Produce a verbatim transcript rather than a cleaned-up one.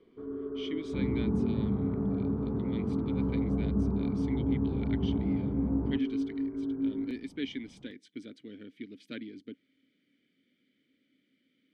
She was saying that, um, uh, amongst other things, that uh, single people are actually um, prejudiced against, um, especially in the States, because that's where her field of study is. But